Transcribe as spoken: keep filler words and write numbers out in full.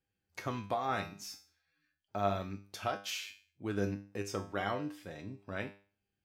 combines um, touch with an, it's a round thing, right?